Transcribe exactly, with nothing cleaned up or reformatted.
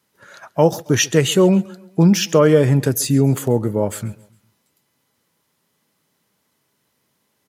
auch Bestechung und Steuerhinterziehung vorgeworfen.